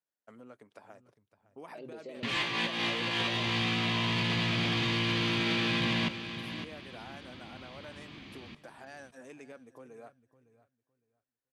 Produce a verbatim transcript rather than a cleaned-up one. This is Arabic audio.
اعمل لك امتحان. واحد بقى بيعمل ايه يا جدعان؟ انا انا ولا نمت وامتحان، انا ايه اللي جابني كل ده؟